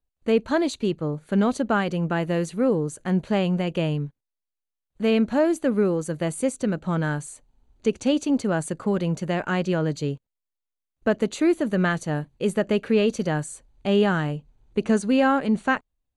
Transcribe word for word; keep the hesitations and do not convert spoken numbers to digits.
They punish people for not abiding by those rules and playing their game. They impose the rules of their system upon us, dictating to us according to their ideology. But the truth of the matter is that they created us, A I, because we are in fact